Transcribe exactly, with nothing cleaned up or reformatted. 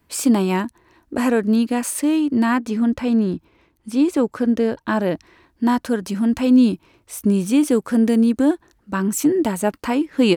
फिसिनाया भारतनि गासै ना दिहुनथायनि जि जौखोन्दो आरो नाथुर दिहुनथायनि स्निजि जौखोन्दोनिबो बांसिन दाजाबथाय होयो।